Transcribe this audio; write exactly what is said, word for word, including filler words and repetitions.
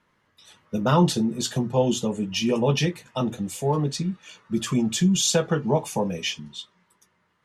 The mountain is composed of a geologic unconformity between two separate rock formations.